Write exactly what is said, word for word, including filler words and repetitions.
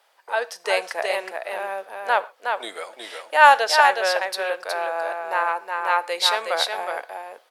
uit te denken. Uit te denken. En, en, uh, nou, nou, nu wel, nu wel. Ja, dat ja, zijn we natuurlijk uh, na, na, na december. Na december uh,